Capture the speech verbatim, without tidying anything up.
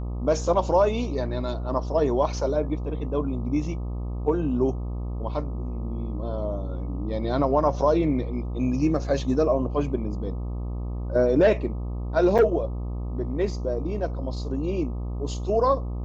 بس انا في رايي، يعني انا انا في رايي هو احسن لاعب جه في تاريخ الدوري الانجليزي كله. ومحد آه، يعني انا وانا في رايي ان ان إن دي ما فيهاش جدال او نقاش بالنسبه لي. آه، لكن هل هو بالنسبه لينا كمصريين اسطوره؟